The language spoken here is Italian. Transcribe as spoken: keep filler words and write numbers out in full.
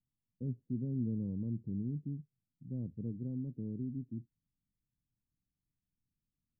Essi vengono mantenuti da programmatori di tutti